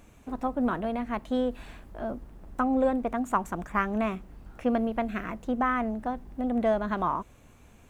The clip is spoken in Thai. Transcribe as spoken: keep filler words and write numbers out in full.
ขอโทษคุณหมอด้วยนะคะที่ต้องเลื่อนไปตั้งสองสามครั้งแน่คือมันมีปัญหาที่บ้านก็เรื่องเดิมๆอะค่ะหมอ